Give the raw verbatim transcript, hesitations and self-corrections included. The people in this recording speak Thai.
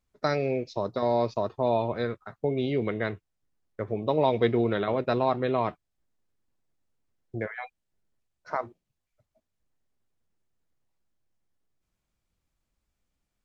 ตั้งสจสทเอ่อพวกนี้อยู่เหมือนกันเดี๋ยวผมต้องลองไปดูหน่อยแล้วว่าจะรอดไม่รอดเดี๋ยวยังครับ